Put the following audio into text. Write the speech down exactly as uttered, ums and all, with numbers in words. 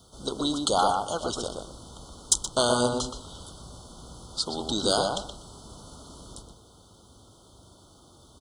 that we've got everything. And so we'll do that.